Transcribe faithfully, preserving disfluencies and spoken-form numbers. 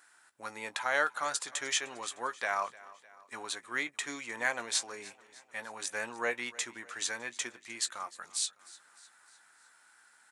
When the entire Constitution was worked out, it was agreed to unanimously, and it was then ready to be presented to the peace conference.